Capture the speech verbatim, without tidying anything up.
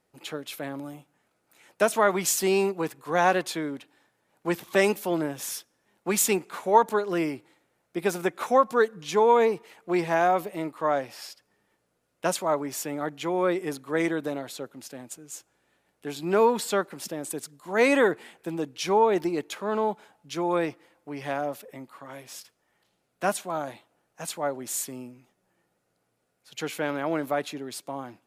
church family. That's why we sing with gratitude, with thankfulness. We sing corporately because of the corporate joy we have in Christ. That's why we sing. Our joy is greater than our circumstances. There's no circumstance that's greater than the joy, the eternal joy we have in Christ. That's why, that's why we sing. So church family, I want to invite you to respond.